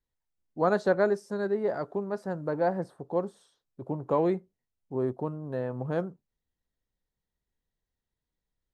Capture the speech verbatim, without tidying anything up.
وانا شغال السنه دي اكون مثلا بجهز في كورس يكون قوي ويكون آه، مهم.